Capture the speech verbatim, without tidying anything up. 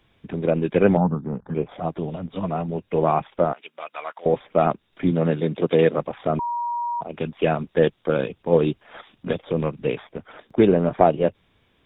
un grande terremoto che è stato una zona molto vasta che va dalla costa fino nell'entroterra, passando a Gaziantep e poi verso nord-est. Quella è una faglia